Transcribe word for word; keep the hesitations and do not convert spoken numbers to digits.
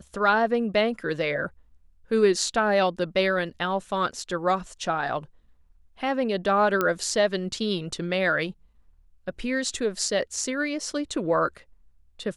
thriving banker there, who is styled the Baron Alphonse de Rothschild, having a daughter of seventeen to marry, appears to have set seriously to work to